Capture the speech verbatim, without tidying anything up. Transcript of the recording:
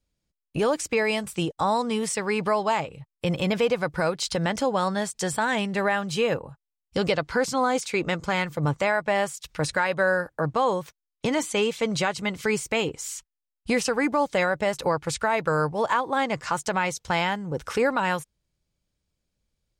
You'll experience the all-new Cerebral Way, an innovative approach to mental wellness designed around you. You'll get a personalized treatment plan from a therapist, prescriber, or both in a safe and judgment-free space. Your Cerebral therapist or prescriber will outline a customized plan with clear milestones